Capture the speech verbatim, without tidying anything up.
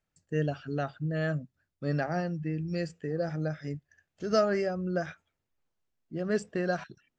تلحلحناه من عند المستلحلحين. تقدر يا ملح يا مستلحلح.